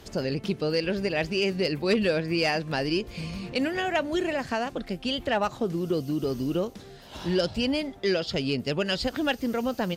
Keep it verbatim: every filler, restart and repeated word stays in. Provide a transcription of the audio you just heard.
Todo el equipo de los de las diez del Buenos Días Madrid, en una hora muy relajada, porque aquí el trabajo duro, duro, duro lo tienen los oyentes. Bueno, Sergio Martín Romo también